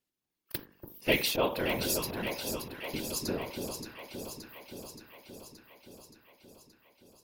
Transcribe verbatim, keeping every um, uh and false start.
Take shelter in this tent.